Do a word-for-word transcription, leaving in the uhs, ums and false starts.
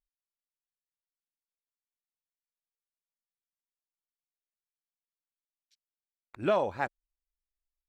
Low happy.